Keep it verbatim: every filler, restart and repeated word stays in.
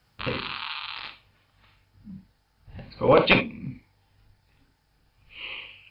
Thanks for watching.